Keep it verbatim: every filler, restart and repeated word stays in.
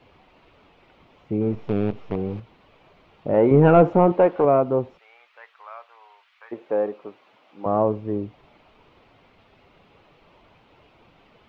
Sim, sim, sim. É, em relação ao teclado, sim, teclado, periféricos, mouse.